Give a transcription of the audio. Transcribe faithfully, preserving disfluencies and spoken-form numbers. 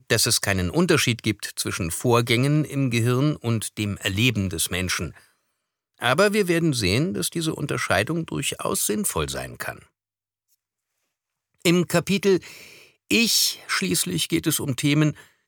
dass es keinen Unterschied gibt zwischen Vorgängen im Gehirn und dem Erleben des Menschen. Aber wir werden sehen, dass diese Unterscheidung durchaus sinnvoll sein kann. Im Kapitel Ich schließlich geht es um Themen,